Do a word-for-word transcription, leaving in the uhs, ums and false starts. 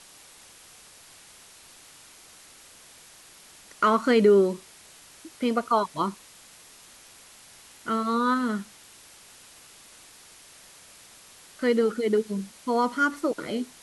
อ๋อ เคยดู เพลงประกอบเหรอ? อ๋อ เคยดู ๆ เพราะว่าภาพสวย